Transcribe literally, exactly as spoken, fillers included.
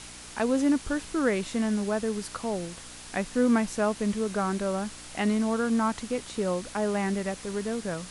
I was in a perspiration and the weather was cold. I threw myself into a gondola, and in order not to get chilled, I landed at the ridotto.